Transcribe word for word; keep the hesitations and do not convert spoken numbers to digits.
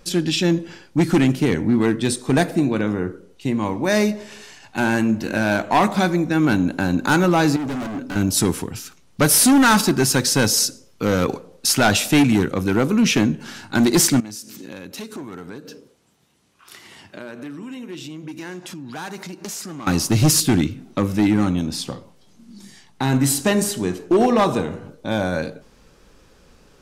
tradition, we couldn't care. We were just collecting whatever came our way and uh, archiving them and, and analyzing them and, and so forth. But soon after the success uh, slash failure of the revolution and the Islamist uh, takeover of it, uh, the ruling regime began to radically Islamize the history of the Iranian struggle and dispense with all other uh,